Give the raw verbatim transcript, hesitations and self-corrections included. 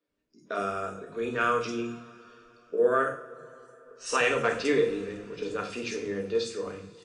uh, green algae, or cyanobacteria even, which is not featured here in Destroy,